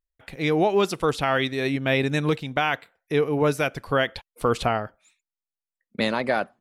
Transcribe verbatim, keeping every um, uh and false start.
you know, what was the first hire you, you made? And then looking back, it, was that the correct first hire? Man, I got